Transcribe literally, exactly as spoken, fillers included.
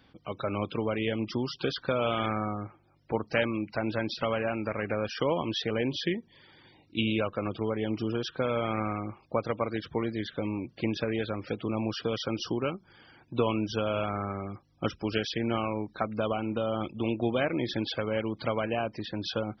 El que no trobaríem just és que portem tants anys treballant darrere d'això, amb silenci, i el que no trobaríem just és que quatre partits polítics que en quinze dies han fet una moció de censura doncs eh, es posessin al capdavant d'un govern i sense haver-ho treballat i sense